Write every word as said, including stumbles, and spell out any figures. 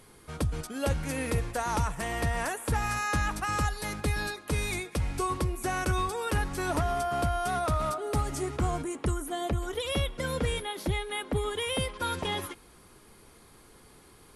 लगता है ऐसा हाल दिल की तुम जरूरत हो, मुझको भी तू जरूरी, तू भी नशे में पूरी तो कैसे